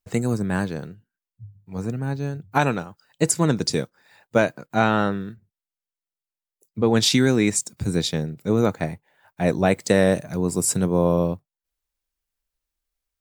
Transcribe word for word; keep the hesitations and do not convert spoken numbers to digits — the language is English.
I think it was Imagine. Was it Imagine? I don't know. It's one of the two. But um, but when she released Positions, it was okay. I liked it. It was listenable.